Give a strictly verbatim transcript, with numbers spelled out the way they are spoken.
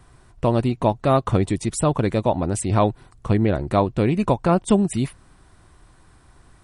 當一啲國家拒絕接收佢哋嘅國民嘅時候，佢未能夠對呢啲國家終止